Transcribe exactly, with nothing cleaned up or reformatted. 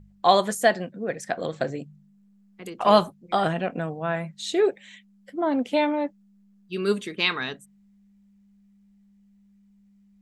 all of a sudden, ooh, I just got a little fuzzy. I did too. Oh, oh, I don't know why. Shoot. Come on, camera. You moved your camera. It's